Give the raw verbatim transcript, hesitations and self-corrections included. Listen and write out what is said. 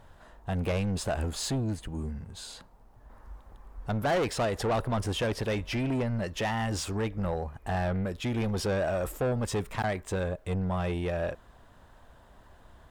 and games that have soothed wounds. I'm very excited to welcome onto the show today Julian Jazz Rignall. Um, Julian was a, a formative character in my uh,